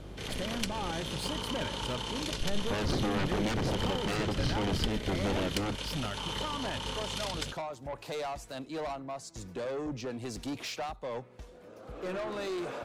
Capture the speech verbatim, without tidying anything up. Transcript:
Stand by for six minutes of independent snarky comment. Of course, no one has caused more chaos than Elon Musk's Doge and his Geek Stapo. In only